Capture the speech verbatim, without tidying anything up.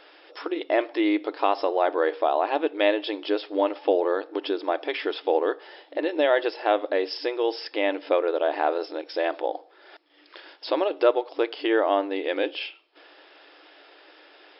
pretty empty Picasa library file. I have it managing just one folder, which is my pictures folder, and in there I just have a single scan photo that I have as an example. So I'm going to double click here on the image.